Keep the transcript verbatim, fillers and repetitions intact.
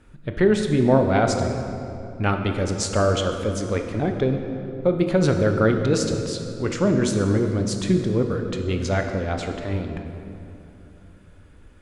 appears to be more lasting, not because its stars are physically connected, but because of their great distance, which renders their movements too deliberate to be exactly ascertained.